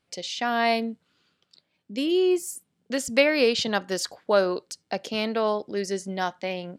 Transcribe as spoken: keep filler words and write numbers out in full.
to shine. These, this variation of this quote, a candle loses nothing